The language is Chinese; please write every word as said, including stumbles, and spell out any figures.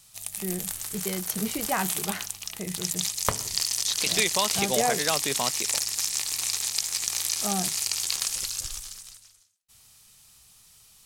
是一些情绪价值吧，可以说是。给对方提供还是让对方提供？嗯。